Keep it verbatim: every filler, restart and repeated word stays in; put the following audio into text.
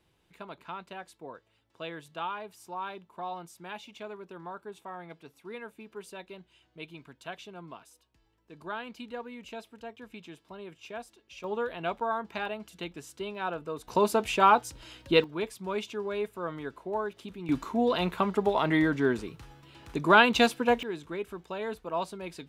become a contact sport. Players dive, slide, crawl, and smash each other with their markers, firing up to three hundred feet per second, making protection a must. The Grind T W Chest Protector features plenty of chest, shoulder, and upper arm padding to take the sting out of those close-up shots, yet wicks moisture away from your core, keeping you cool and comfortable under your jersey. The Grind Chest Protector is great for players, but also makes a